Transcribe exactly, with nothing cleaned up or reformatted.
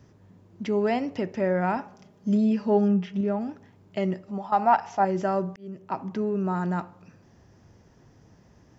Joan Pereira Lee Hoon Leong and Muhamad Faisal Bin Abdul Manap